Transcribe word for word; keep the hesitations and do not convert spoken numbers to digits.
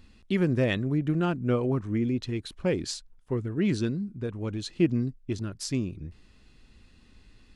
Even then, we do not know what really takes place, for the reason that what is hidden is not seen.